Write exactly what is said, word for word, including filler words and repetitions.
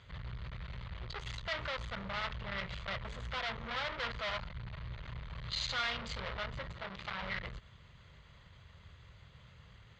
Just sprinkle some black nourish for it. This has got a wonderful shine to it once it's been fired. It's